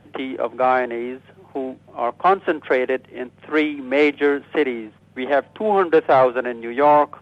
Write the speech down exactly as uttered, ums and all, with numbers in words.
of Guyanese who are concentrated in three major cities. We have two hundred thousand in New York,